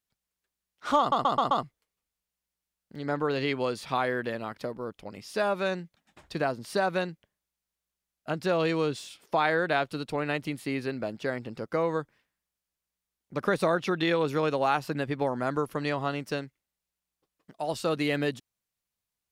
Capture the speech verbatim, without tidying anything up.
Huh. huh, huh. You remember that he was hired in October of twenty-seven, two thousand seven, until he was fired after the twenty nineteen season. Ben Cherington took over. The Chris Archer deal is really the last thing that people remember from Neil Huntington. Also, the image